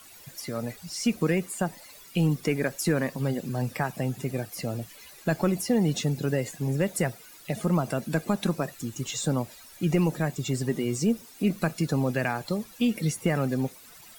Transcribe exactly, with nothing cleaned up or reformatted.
Sicurezza e integrazione, o meglio mancata integrazione. La coalizione di centrodestra in Svezia è formata da quattro partiti. Ci sono i democratici svedesi, il partito moderato, i cristiano-demo-